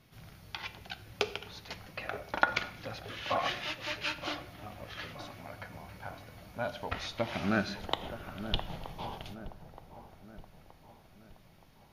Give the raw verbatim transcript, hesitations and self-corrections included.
Let's take the cap, dust proof off. Oh, what's goodness, something might come off past it. That's what was stuck on this. Stuck on this.